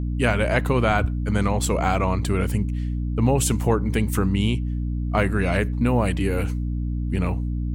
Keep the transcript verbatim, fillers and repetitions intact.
yeah, to echo that and then also add on to it, I think the most important thing for me, I agree. I had no idea, you know,